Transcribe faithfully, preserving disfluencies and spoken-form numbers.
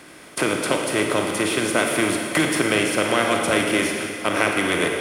to the top tier competitions. That feels good to me, so my hot take is I'm happy with it.